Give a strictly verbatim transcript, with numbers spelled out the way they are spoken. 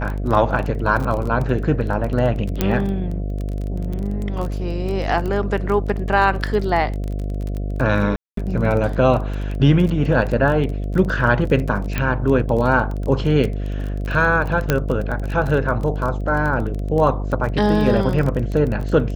เราอาจจะร้านเราร้านเธอขึ้นเป็นร้านแรกๆอย่างเงี้ยอืมโอเคอ่ะเริ่มเป็นรูปเป็นร่างขึ้นแหละอ่าใช่ไหมแล้วก็ดีไม่ดีเธออาจจะได้ลูกค้าที่เป็นต่างชาติด้วยเพราะว่าโอเคถ้าถ้าเธอเปิดถ้าเธอทำพวกพาสต้าหรือพวกสปาเกตตี้อะไรพวกนี้มาเป็นเส้นอ่ะส่วน